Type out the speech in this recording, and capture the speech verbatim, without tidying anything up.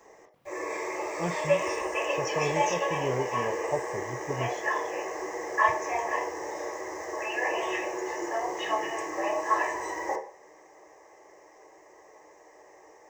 Ensuite, certains États fédérés ont leur propre diplomatie.